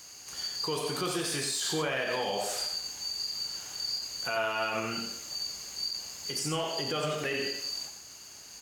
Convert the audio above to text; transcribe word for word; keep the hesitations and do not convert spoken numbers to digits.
Of course, because this is squared off, um, it's not, it doesn't, they,